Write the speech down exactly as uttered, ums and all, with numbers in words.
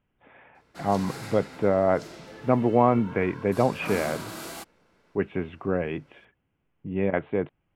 Um, but uh, number one, they, they don't shed, which is great. Yeah, it's, it's